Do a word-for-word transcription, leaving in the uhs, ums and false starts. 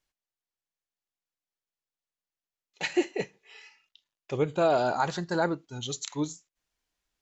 طب انت عارف انت لعبة جاست كوز؟